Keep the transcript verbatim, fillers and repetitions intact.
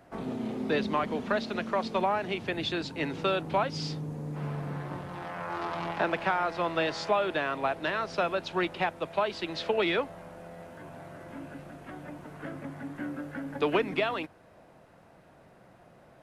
There's Michael Preston across the line. He finishes in third place. And the car's on their slow down lap now, so let's recap the placings for you. The win going.